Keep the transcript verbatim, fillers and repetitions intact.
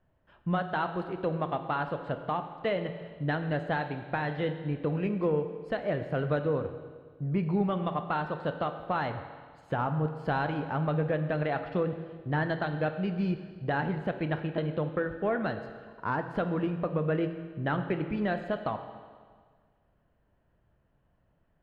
Matapos itong makapasok sa top ten ng nasabing pageant nitong linggo sa El Salvador. Bigumang makapasok sa top five, samot-sari ang magagandang reaksyon na natanggap ni Dee dahil sa pinakita nitong performance at sa muling pagbabalik ng Pilipinas sa top